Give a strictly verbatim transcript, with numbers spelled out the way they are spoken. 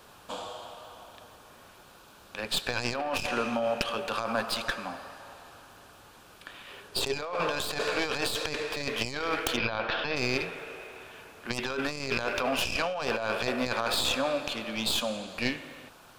L'expérience le montre dramatiquement. Si l'homme ne sait plus respecter Dieu qui l'a créé, lui donner l'attention et la vénération qui lui sont dues,